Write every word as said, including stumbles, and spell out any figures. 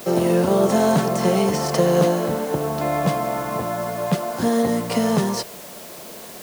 You're all I've tasted when it gets